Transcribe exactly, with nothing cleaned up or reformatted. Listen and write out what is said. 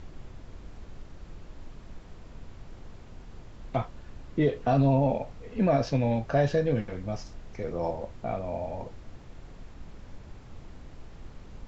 あ、いえ、あの、今、その会社にもよりますけど、あの、